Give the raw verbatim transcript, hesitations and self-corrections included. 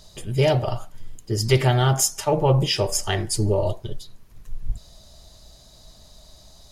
Werbach des Dekanats Tauberbischofsheim zugeordnet.